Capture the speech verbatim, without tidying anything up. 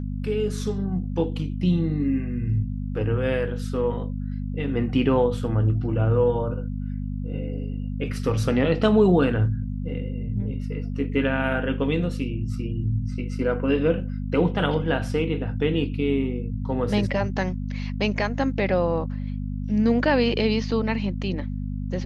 que es un poquitín perverso, eh, mentiroso, manipulador, eh, extorsionador. Está muy buena. Eh, es- es- te, te la recomiendo si, si, si, si la podés ver. ¿Te gustan a vos las series, las pelis? ¿Qué, cómo es Me eso? encantan, me encantan, pero nunca vi- he visto una argentina.